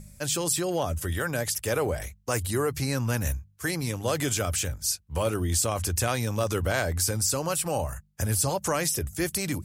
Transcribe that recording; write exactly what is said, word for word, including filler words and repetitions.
essentials you'll want for your next getaway, like European linen, premium luggage options, buttery soft Italian leather bags, and so much more. And it's all priced at fifty to